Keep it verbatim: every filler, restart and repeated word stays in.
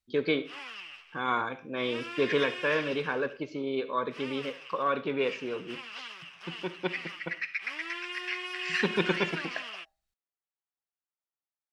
क्योंकि हाँ नहीं, क्योंकि लगता है मेरी हालत किसी और की भी है, और की भी ऐसी होगी।